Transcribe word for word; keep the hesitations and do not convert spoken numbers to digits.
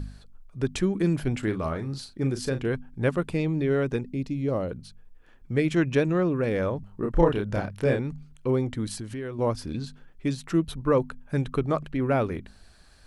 The two infantry lines in the center never came nearer than eighty yards. Major General Reille reported that then, owing to severe losses, his troops broke and could not be rallied.